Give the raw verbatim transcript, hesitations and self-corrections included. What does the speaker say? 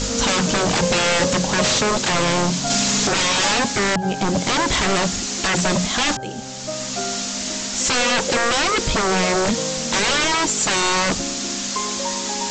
talking about the question of why being an empath isn't healthy. So in my opinion, I saw